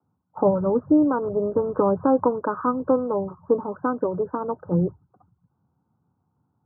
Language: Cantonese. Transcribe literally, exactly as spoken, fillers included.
何老師問現正在西貢革坑敦路勸學生早啲返屋企